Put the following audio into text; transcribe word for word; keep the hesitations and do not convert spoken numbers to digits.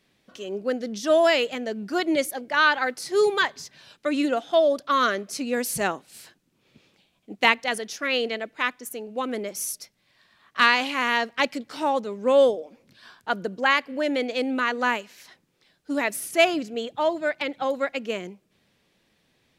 when the joy and the goodness of God are too much for you to hold on to yourself. In fact, as a trained and a practicing womanist, I have, I could call the roll of the black women in my life who have saved me over and over again